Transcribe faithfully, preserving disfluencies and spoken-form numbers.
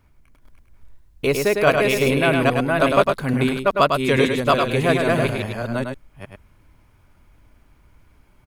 ਇਸੇ ਕਰਕੇ ਇਹਨਾਂ ਨੂੰ ਤਪਤ-ਖੰਡੀ ਪਤਝੜੀਂ ਤਪ ਕਿਹਾ ਜਾਂਦਾ ਹੈ।